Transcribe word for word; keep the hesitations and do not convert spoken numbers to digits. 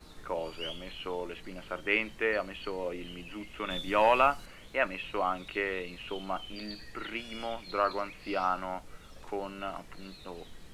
cose, ha messo le Spinas Ardente, ha messo il Mizutsune viola e ha messo anche, insomma, il primo drago anziano con appunto